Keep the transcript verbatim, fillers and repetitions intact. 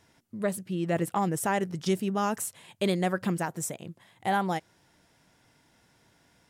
recipe that is on the side of the Jiffy box, and it never comes out the same. And I'm like,